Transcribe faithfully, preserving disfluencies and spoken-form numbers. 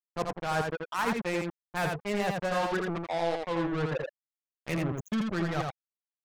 a couple guys that I think have N F L written all over it, and was super young.